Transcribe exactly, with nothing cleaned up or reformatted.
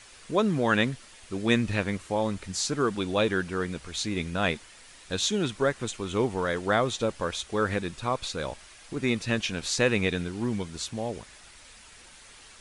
One morning, the wind having fallen considerably lighter during the preceding night, as soon as breakfast was over I roused up our square-headed topsail, with the intention of setting it in the room of the small one.